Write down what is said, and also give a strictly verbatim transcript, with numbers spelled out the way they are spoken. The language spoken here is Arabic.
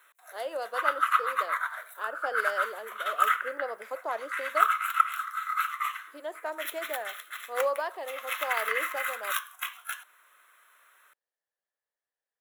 أيوه بدل السودا، عارفة ال ال ال الآيس كريم لمّا بيحطّوا عليه صودا؟ في ناس تعمل كده، هو بقى كانوا يحطّوا عليه seven up.